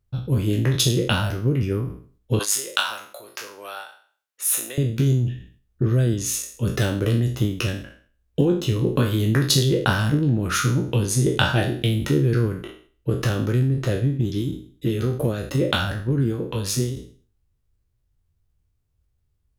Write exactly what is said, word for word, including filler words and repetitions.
Ohindukire ahari buryo oze aha ruguuto rwa Snebin Rise otambure emitiigana otyo ohindukire ahari bumosho oze ahari Entebbe Road otambure emitabo ebiri reero okwate ahari buryo oze